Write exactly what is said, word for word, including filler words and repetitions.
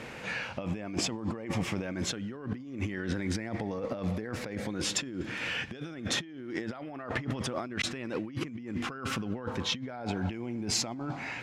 of them. And so we're grateful for them. And so your being here is an example of, of their faithfulness too. The other thing too is I want our people to understand that we can be in prayer for the work that you guys are doing this summer.